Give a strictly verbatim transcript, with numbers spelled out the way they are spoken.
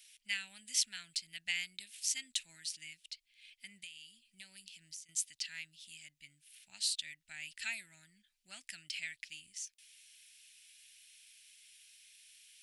Now on this mountain a band of centaurs lived, and they, knowing him since the time he had been fostered by Chiron, welcomed Heracles.